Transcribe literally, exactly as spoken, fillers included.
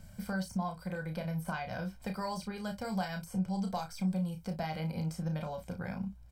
for a small critter to get inside of, the girls relit their lamps and pulled the box from beneath the bed and into the middle of the room.